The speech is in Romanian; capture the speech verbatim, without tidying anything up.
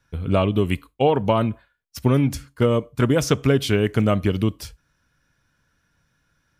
la Ludovic Orban, spunând că trebuia să plece când am pierdut